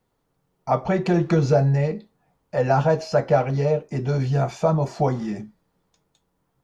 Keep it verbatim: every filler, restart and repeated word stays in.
Après quelques années, elle arrête sa carrière et devient femme au foyer.